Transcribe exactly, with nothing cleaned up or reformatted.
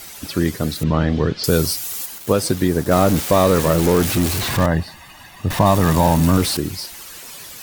three comes to mind, where it says, "Blessed be the God and Father of our Lord Jesus Christ, the Father of all mercies,